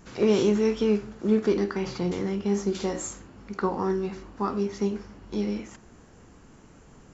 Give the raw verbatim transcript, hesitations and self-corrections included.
wait is it okay repeat the question and I guess we just go on with what we think it is